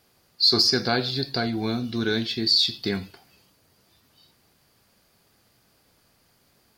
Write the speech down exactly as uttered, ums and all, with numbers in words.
Sociedade de Taiwan durante este tempo